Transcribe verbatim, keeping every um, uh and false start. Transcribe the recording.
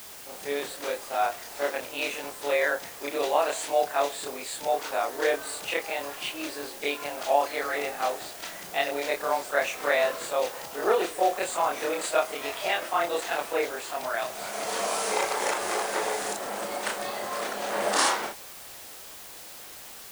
Goose with uh, sort of an Asian flair. We do a lot of smokehouse, so we smoke uh, ribs, chicken, cheeses, bacon, all here right in-house. And then we make our own fresh bread. So we really focus on doing stuff that you can't find those kind of flavors somewhere else.